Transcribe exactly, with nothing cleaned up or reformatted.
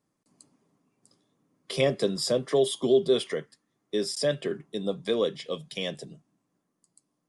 Canton Central School District is centered in the Village of Canton.